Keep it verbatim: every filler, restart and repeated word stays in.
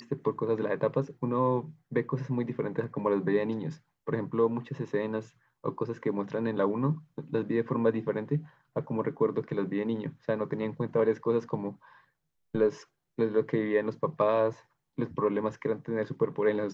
por cosas de las etapas, uno ve cosas muy diferentes a como las veía de niños. Por ejemplo, muchas escenas o cosas que muestran en la uno, las vi de forma diferente a como recuerdo que las vi de niño. O sea, no tenía en cuenta varias cosas como las, las, lo que vivían los papás, los problemas que eran tener superpoderes